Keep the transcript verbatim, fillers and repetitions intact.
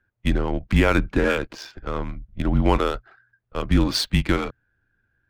you know, be out of debt. Um, you know, we want to uh, be able to speak a